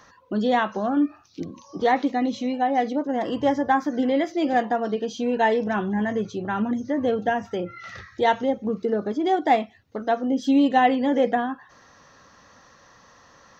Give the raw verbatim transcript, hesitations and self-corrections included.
म्हणजे आपण त्या ठिकाणी शिवीगाळी अजिबात नाही. इतिहासात असं दिलेलंच नाही ग्रंथामध्ये की शिवीगाळी ब्राह्मणांना द्यायची. ब्राह्मण ही तर देवता असते, ती आपल्या मृत्यू लोकांची देवता आहे. परंतु आपण ती शिवीगाळी न देता